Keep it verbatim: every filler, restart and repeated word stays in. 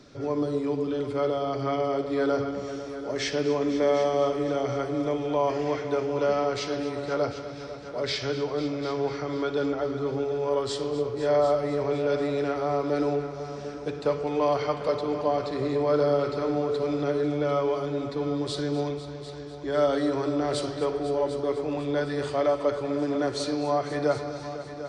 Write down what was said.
ومن يضلل فلا هادي له، وأشهد أن لا إله إلا الله وحده لا شريك له، وأشهد أن محمدًا عبده ورسوله. يا أيها الذين آمنوا اتقوا الله حق تقاته ولا تموتن إلا وأنتم مسلمون. يا أيها الناس اتقوا ربكم الذي خلقكم من نفس واحدة